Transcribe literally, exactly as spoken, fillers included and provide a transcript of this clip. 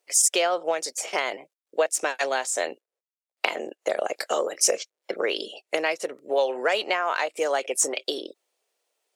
scale of one to ten, what's my lesson? And they're like, oh, it's a three. And I said, well, right now I feel like it's an eight.